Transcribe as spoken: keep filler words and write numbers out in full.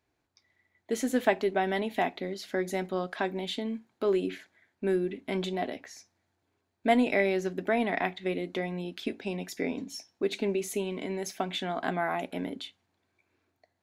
This is affected by many factors, for example, cognition, belief, mood, and genetics. Many areas of the brain are activated during the acute pain experience, which can be seen in this functional M R I image.